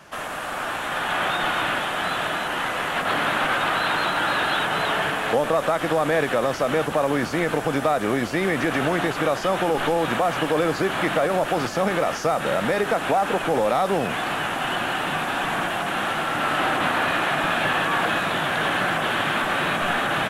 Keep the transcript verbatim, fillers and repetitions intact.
Contra-ataque do América, lançamento para Luizinho em profundidade. Luizinho, em dia de muita inspiração, colocou debaixo do goleiro Zico, que caiu numa posição engraçada. América quatro, Colorado um.